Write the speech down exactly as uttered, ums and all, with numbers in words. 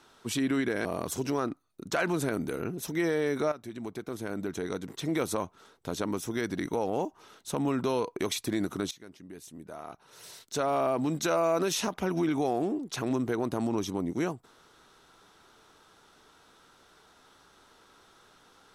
혹시 일요일에 소중한 짧은 사연들, 소개가 되지 못했던 사연들 저희가 좀 챙겨서 다시 한번 소개해드리고 선물도 역시 드리는 그런 시간 준비했습니다. 자, 문자는 샵팔구일공, 장문 백 원, 단문 오십 원이고요.